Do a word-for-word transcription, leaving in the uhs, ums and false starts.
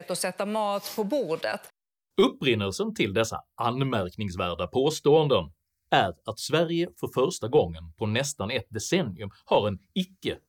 att sätta mat på bordet. Upprinnelsen till dessa anmärkningsvärda påståenden är att Sverige för första gången på nästan ett decennium har en icke